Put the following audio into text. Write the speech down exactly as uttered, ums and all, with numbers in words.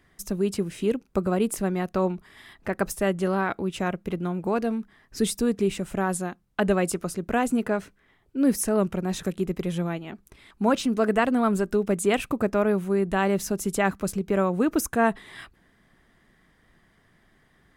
выйти в эфир, поговорить с вами о том, как обстоят дела у эйч ар перед Новым годом, существует ли еще фраза «а давайте после праздников», ну и в целом про наши какие-то переживания. Мы очень благодарны вам за ту поддержку, которую вы дали в соцсетях после первого выпуска.